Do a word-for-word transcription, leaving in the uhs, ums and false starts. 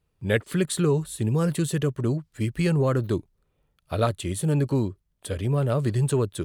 నెట్ఫ్లిక్స్లో సినిమాలు చూసేటప్పుడు విపిఎన్ వాడొద్దు. అలా చేసినందుకు జరిమానా విధించవచ్చు.